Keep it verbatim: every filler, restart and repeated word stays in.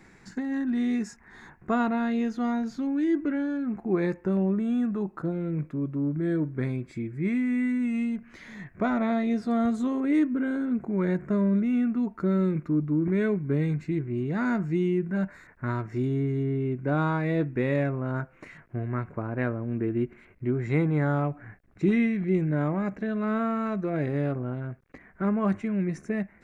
feliz. Paraíso azul e branco, é tão lindo o canto do meu bem te vi. Paraíso azul e branco, é tão lindo o canto do meu bem te vi. A vida, a vida é bela, uma aquarela, um delírio genial, divinal atrelado a ela. A morte um mistério